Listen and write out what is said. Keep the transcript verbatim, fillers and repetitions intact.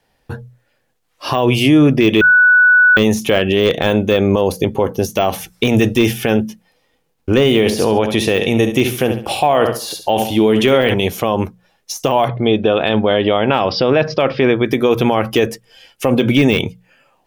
how you did it in strategy and the most important stuff in the different layers, or what you say, in the different parts of your journey from start, middle, and where you are now. So let's start, Philip, with the go-to-market from the beginning.